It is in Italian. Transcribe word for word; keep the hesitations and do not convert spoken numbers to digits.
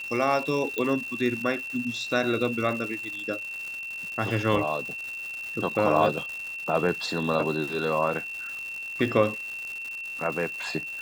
cioccolato o non poter mai più gustare la tua bevanda preferita. Ah, cioccolato. Cioccolato. La Pepsi non me la potete levare. Che cosa? La Pepsi.